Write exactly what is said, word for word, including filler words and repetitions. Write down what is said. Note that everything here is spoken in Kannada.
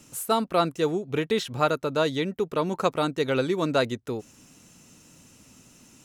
ಅಸ್ಸಾಂ ಪ್ರಾಂತ್ಯವು ಬ್ರಿಟಿಷ್ ಭಾರತದ ಎಂಟು ಪ್ರಮುಖ ಪ್ರಾಂತ್ಯಗಳಲ್ಲಿ ಒಂದಾಗಿತ್ತು.